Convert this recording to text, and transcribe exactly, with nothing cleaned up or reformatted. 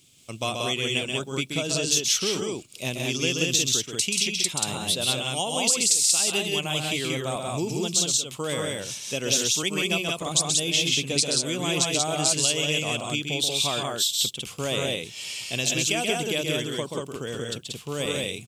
on Bot Radio Network because it's true, and we live in strategic times, and I'm always excited when I hear about movements of prayer that are springing up across the nation because I realize God is laying it on people's hearts to pray. And as we gather together in corporate prayer to pray,